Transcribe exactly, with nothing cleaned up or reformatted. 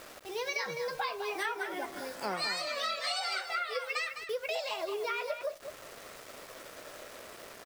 ഇവിടെ